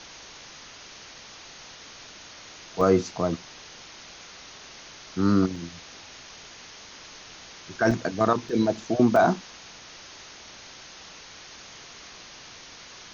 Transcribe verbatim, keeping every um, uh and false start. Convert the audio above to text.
كويس كويس. امم. وكلت جربت المدفون بقى؟